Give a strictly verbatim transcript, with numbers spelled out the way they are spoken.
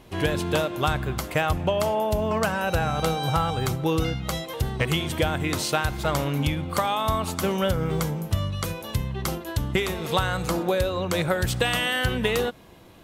Dressed up like a cowboy right out of Hollywood, and he's got his sights on you across the room. His lines are well rehearsed and